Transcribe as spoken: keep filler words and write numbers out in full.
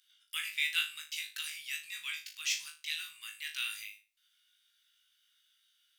आणि वेदांमध्ये काही यज्ञवळीत पशुहत्येला मान्यता आहे.